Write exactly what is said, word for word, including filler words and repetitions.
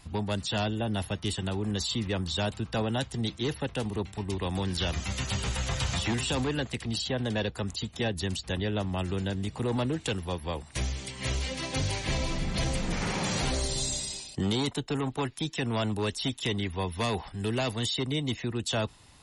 Bombantsy alina nafatesana olona sivy amby zato tao anatiny efatra amby roapolo ramonja. Jules Samuel na teknisiana miaraka amintsika James Daniel manoloana micro manolotra ny vaovao. Ny tontolon'ny politika no hanomboantsika ny vaovao. Nolavon'ny seneny firotsahako